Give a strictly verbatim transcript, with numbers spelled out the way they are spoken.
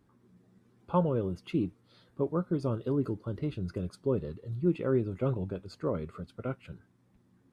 Palm oil is cheap, but workers on illegal plantations get exploited and huge areas of jungle get destroyed for its production.